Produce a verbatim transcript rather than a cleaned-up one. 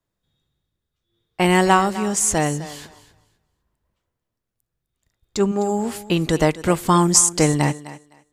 and allow yourself to move into that profound stillness.